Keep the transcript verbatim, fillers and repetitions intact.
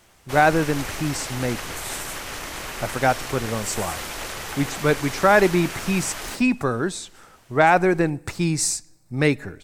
rather than peacemakers. I forgot to put it on the slide. We, but we try to be peacekeepers rather than peacemakers.